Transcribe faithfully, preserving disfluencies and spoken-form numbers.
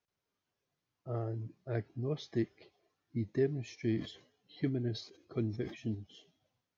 An agnostic, he demonstrates humanist convictions.